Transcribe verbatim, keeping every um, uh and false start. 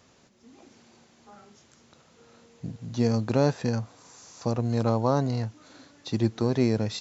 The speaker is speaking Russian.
география формирования территории россии